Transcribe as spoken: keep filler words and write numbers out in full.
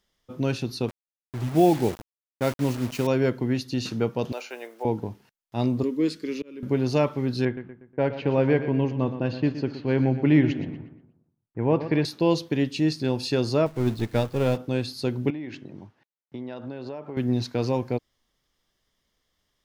относится к Богу, как нужно человеку вести себя по отношению к Богу. А на другой скрижали были заповеди, как человеку нужно относиться к своему ближнему. И вот Христос перечислил все заповеди, которые относятся к ближнему. И ни одной заповеди не сказал,